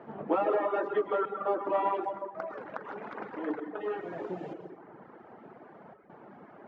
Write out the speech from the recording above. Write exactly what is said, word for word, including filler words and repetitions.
Well done, let's give them an applause.